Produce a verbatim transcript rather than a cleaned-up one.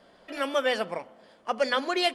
நம்ம பேச போகிறோம். அப்போ நம்முடைய